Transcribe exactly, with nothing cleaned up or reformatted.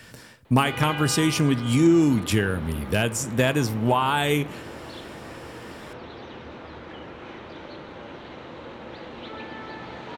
my conversation with you, Jeremy. That's that is why.